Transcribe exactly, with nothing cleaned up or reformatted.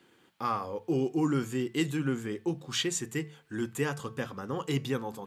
Ah, au, au lever et du lever au coucher, c'était le théâtre permanent et bien entendu